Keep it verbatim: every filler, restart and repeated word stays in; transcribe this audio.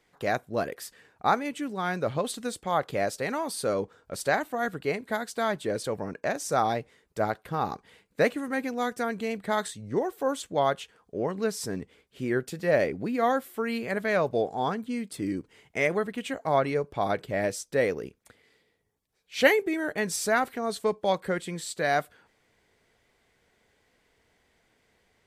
Athletics. I'm Andrew Lyon, the host of this podcast, and also a staff writer for Gamecocks Digest over on S I dot com. Thank you for making Locked On Gamecocks your first watch or listen here today. We are free and available on YouTube and wherever you get your audio podcasts daily. Shane Beamer and South Carolina's football coaching staff